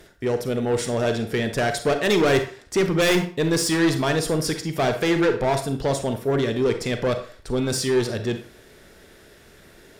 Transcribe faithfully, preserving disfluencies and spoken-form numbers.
the ultimate emotional hedge in Fantax. But anyway, Tampa Bay in this series, minus one sixty-five favorite. Boston plus one forty. I do like Tampa to win this series. I did